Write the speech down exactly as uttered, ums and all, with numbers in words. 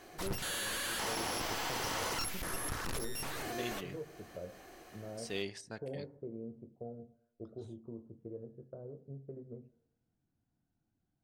Entendi. Mas sei, com a experiência, com o currículo que seria necessário, infelizmente